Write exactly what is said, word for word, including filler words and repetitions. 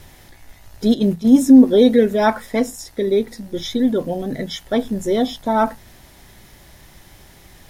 Die in diesem Regelwerk festgelegten Beschilderungen entsprechen sehr stark